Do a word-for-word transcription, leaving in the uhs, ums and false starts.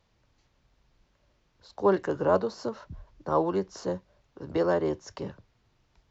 сколько градусов на улице в белорецке